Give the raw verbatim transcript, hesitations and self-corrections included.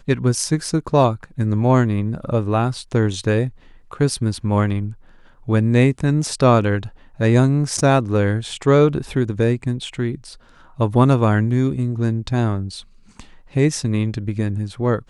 It was six o'clock in the morning of last Thursday, Christmas morning, when Nathan Stoddard, a young saddler, strode through the vacant streets of one of our New England towns, hastening to begin his work.